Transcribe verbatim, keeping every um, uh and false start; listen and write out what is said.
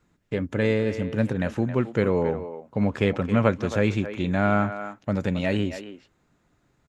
Siempre, siempre entrené fútbol, pero como que de pronto me faltó esa disciplina cuando tenía diez.